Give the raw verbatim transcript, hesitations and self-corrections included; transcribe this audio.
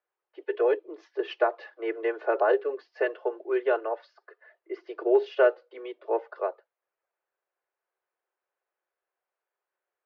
Die bedeutendste Stadt neben dem Verwaltungszentrum Uljanowsk ist die Großstadt Dimitrovgrad.